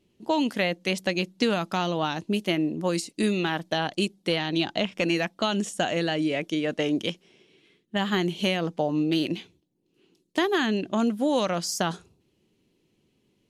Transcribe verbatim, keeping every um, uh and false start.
konkreettistakin työkalua, että miten voisi ymmärtää itseään ja ehkä niitä kanssaeläjiäkin jotenkin vähän helpommin. Tänään on vuorossa